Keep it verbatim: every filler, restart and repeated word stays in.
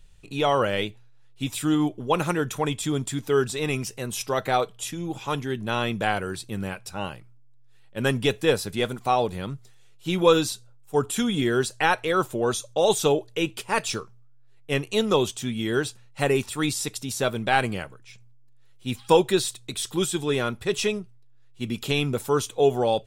E R A. He threw one hundred twenty-two and two-thirds innings and struck out two hundred nine batters in that time. And then get this, if you haven't followed him, he was, for two years at Air Force, also a catcher. And in those two years, had a three sixty-seven batting average. He focused exclusively on pitching. He became the first overall